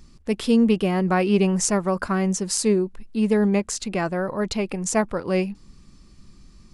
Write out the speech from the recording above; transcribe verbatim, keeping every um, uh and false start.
The king began by eating several kinds of soup, either mixed together or taken separately.